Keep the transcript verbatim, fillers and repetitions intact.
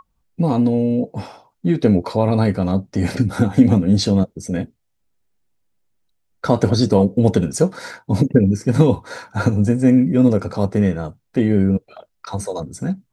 まあ、あの、言うても変わらないかなっていうのが今の印象なんですね。変わって欲しいとは思ってるんですよ。思ってるんですけど、あの、全然世の中変わってねえなっていうのが感想なんですね。